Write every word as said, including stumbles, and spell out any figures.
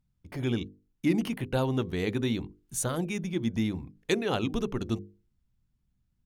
കളിൽ എനിക്ക് കിട്ടാവുന്ന വേഗതയും സാങ്കേതികവിദ്യയും എന്നെ അത്ഭുതപ്പെടുത്തുന്നു.